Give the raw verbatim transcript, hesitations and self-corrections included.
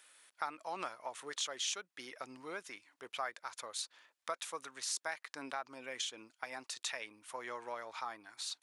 "An honour of which I should be unworthy," replied Athos, "but for the respect and admiration I entertain for your Royal Highness."